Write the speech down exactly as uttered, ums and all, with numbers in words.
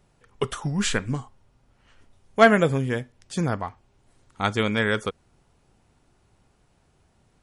我图什么？外面的同学进来吧。啊，结果那人走。